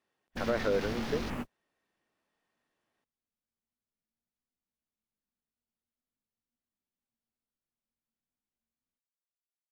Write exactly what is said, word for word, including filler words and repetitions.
Have I heard anything?